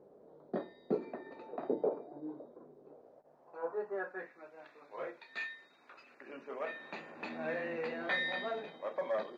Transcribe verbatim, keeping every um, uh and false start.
T'es un peu ce matin, toi. Oui. J'ai une chevrette. Allez, un pas mal. Ouais, pas mal, oui.